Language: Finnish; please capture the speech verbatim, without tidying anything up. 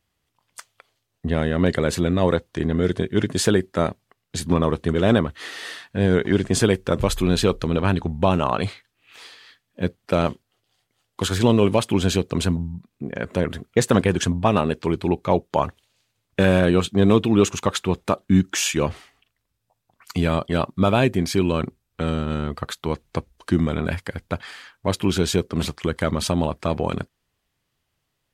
Ja, ja meikäläisille naurettiin ja mä yritin, yritin selittää, sitten mulla naurettiin vielä enemmän, yritin selittää, että vastuullinen sijoittaminen on vähän niin kuin banaani. Että, koska silloin oli vastuullisen sijoittamisen tai kestävän kehityksen banaanit oli tullut kauppaan. Jos, ne oli tullut joskus kaksituhattayksi jo. Ja, ja mä väitin silloin kaksituhattakymmenen ehkä, että vastuullisella sijoittamisella tulee käymään samalla tavoin.